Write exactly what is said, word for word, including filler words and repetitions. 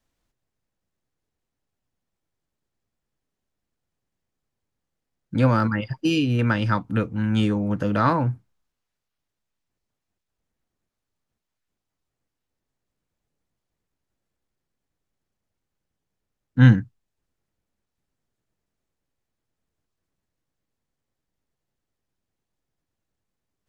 Nhưng mà mày thấy mày học được nhiều từ đó không? Ừ.